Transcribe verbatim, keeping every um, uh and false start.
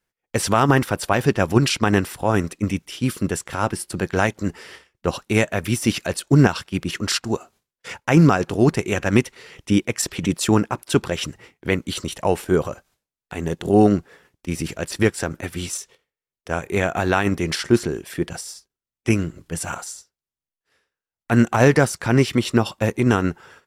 Es war mein verzweifelter Wunsch, meinen Freund in die Tiefen des Grabes zu begleiten, doch er erwies sich als unnachgiebig und stur. Einmal drohte er damit, die Expedition abzubrechen, wenn ich nicht aufhöre. Eine Drohung, die sich als wirksam erwies, da er allein den Schlüssel für das Ding besaß. An all das kann ich mich noch erinnern,